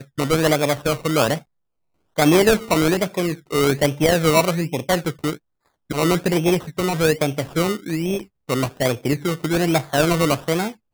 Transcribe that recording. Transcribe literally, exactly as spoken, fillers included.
depende de la capacidad solar. Camiones, camionetas con eh, cantidades de barras importantes que normalmente requieren sistemas de decantación y con las características que tienen las cadenas de la zona,